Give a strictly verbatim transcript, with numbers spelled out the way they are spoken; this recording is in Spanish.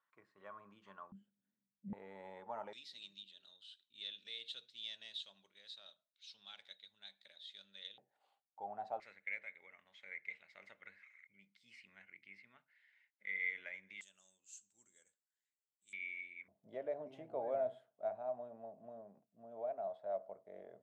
que se llama Indigenous. Eh, bueno, le dicen Indigenous. Y él, de hecho, tiene su hamburguesa, su marca, que es una creación de él, con una salsa secreta, que bueno, no sé de qué es la salsa, pero es riquísima, es riquísima. Eh, la Indigenous Burger. Y, y él es un chico, bueno, es, ajá, muy, muy, muy, muy buena, o sea, porque